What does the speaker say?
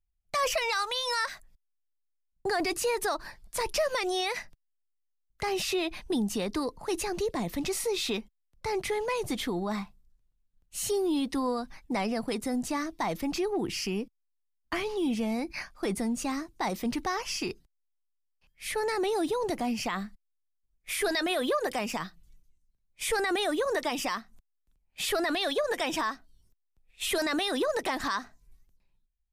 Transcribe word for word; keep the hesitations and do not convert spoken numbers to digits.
大圣饶命啊！我的剑总咋这么黏？但是敏捷度会降低百分之四十，但追妹子除外。性欲度男人会增加百分之五十，而女人会增加百分之八十。说那没有用的干啥？说那没有用的干啥？说那没有用的干啥？说那没有用的干啥？说那没有用的干哈？